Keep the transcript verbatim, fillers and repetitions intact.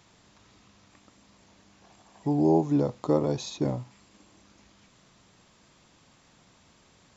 ловля карася